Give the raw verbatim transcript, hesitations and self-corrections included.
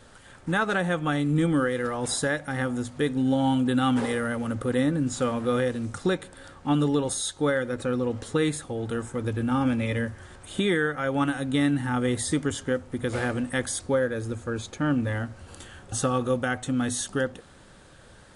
Now that I have my numerator all set, I have this big long denominator I want to put in, and so I'll go ahead and click on the little square. That's our little placeholder for the denominator. Here I want to again have a superscript because I have an x squared as the first term there. So I'll go back to my script.